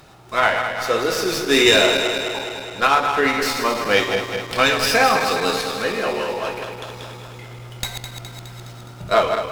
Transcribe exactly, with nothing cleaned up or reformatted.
Alright, so this is the uh, Knob Creek Smoked Maple. I mean, it sounds delicious. Maybe I will like it. Oh.